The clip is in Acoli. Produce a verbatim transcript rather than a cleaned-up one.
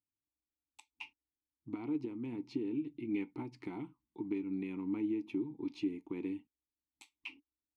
Baraja me acel i nge pac ka obedo nino ma Yecu ocer kwede.